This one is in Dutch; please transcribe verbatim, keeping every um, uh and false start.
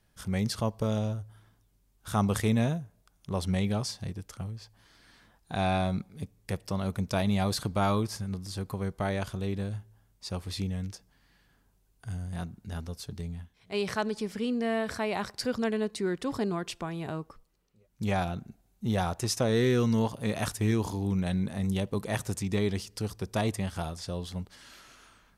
gemeenschap uh, gaan beginnen. Las Megas heet het trouwens. Um, ik heb dan ook een tiny house gebouwd. En dat is ook alweer een paar jaar geleden. Zelfvoorzienend. Uh, ja, ja, dat soort dingen. En je gaat met je vrienden, ga je eigenlijk terug naar de natuur, toch? In Noord-Spanje ook? Ja, ja, het is daar heel nog echt heel groen. En, en je hebt ook echt het idee dat je terug de tijd in gaat zelfs. Want